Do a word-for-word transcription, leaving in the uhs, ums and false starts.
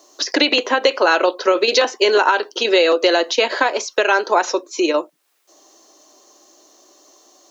Skribita deklaro troviĝas en la arkivejo de la Ĉeĥa Esperanto-Asocio.